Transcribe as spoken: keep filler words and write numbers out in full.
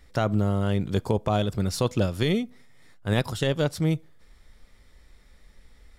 טאב ניין וקו-פיילוט מנסות להביא, אני רק חושב לעצמי,